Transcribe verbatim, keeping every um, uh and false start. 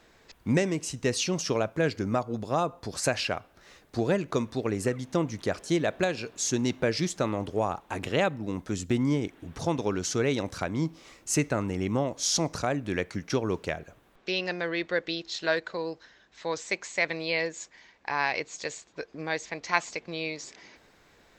Même excitation sur la plage de Maroubra pour Sacha. Pour elle, comme pour les habitants du quartier, la plage, ce n'est pas juste un endroit agréable où on peut se baigner ou prendre le soleil entre amis, c'est un élément central de la culture locale. Being a Maroubra beach local for six, seven years, uh, it's just the most fantastic news.